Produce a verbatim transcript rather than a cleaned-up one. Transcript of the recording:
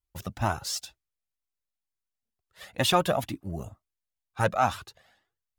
of the past. Er schaute auf die Uhr. Halb acht.